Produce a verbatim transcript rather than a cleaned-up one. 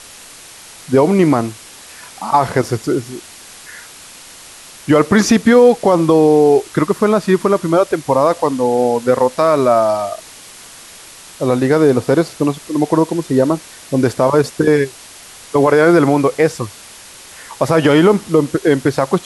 de Omniman. Ah, es, es, es. Yo al principio, cuando, creo que fue en la, sí, fue en la primera temporada, cuando derrota a la, a la Liga de los Seres, no, no me acuerdo cómo se llama, donde estaba este, los Guardianes del Mundo, eso. O sea, yo ahí lo, lo empe- empecé a cuestionar